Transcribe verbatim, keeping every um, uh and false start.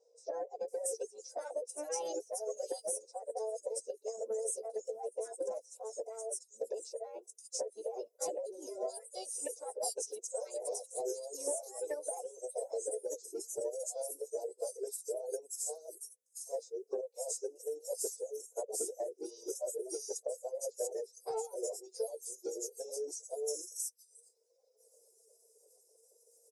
start an ability to travel time and film weeks and talk about Thursday cameras and everything like that. We like to talk about the big shebang, Turkey Day. I know you are thinking to talk about the street fire. I mean, you are nobody. As I mentioned before, um, the Friday company starting, um, actually broadcasting in episode probably every other week as far as I understand it. Uh, and what we try to do is, um,